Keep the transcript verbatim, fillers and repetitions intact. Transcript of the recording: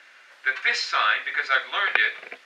that this sign, because I've learned it,